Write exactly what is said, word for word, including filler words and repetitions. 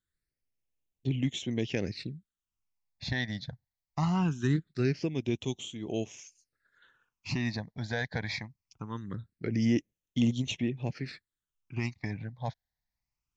Bir lüks bir mekan açayım. Şey diyeceğim. Aa, zayıf, zayıflama detoks suyu. Of. Şey diyeceğim. Özel karışım. Tamam mı? Böyle ye- ilginç bir hafif renk veririm. Hafif